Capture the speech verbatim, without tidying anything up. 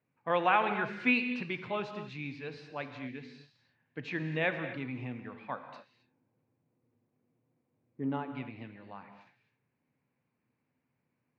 Or allowing your feet to be close to Jesus, like Judas, but you're never giving him your heart. You're not giving him your life.